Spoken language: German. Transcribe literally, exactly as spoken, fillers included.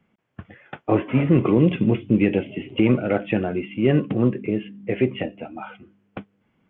Aus diesem Grund mussten wir das System rationalisieren und es effizienter machen.